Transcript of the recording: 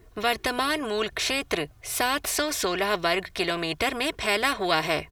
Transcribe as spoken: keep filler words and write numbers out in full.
वर्तमान मूल क्षेत्र सात सौ सोलह वर्ग किलोमीटर में फैला हुआ है।